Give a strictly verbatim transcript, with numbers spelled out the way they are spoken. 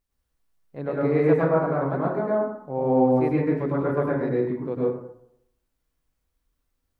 en lo que es esa parte de la matemática o si es tipo de cosas que te dificultó todo.